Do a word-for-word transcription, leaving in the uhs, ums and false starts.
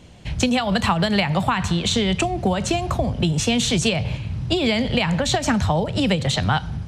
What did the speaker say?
今天我们讨论的两个话题是中国监控领先世界，一人两个摄像头意味着什么？